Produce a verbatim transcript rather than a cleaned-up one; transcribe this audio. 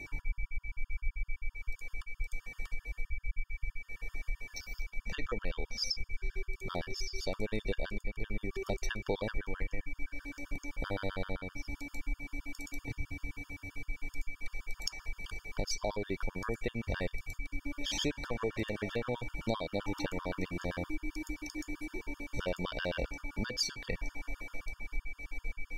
Paper nails. Nice. So I'm gonna get I'm gonna use a temple everywhere here. Uh, that's already converting. I should convert the every general. Not every general, I mean uh, uh, uh, Metsuke.